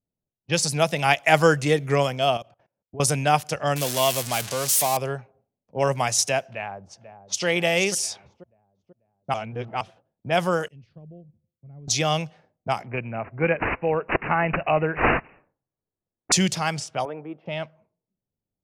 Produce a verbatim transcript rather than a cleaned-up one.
just as nothing I ever did growing up was enough to earn the love of my birth father or of my stepdads. Straight A's, not good enough. Never in trouble when I was young, not good enough. Good at sports, kind to others. Two-time spelling bee champ,